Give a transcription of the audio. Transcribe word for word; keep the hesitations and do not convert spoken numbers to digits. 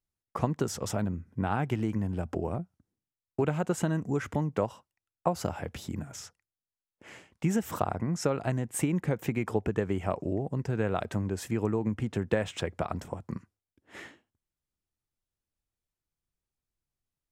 Kommt es aus einem nahegelegenen Labor oder hat es seinen Ursprung doch außerhalb Chinas? Diese Fragen soll eine zehnköpfige Gruppe der W H O unter der Leitung des Virologen Peter Daszak beantworten.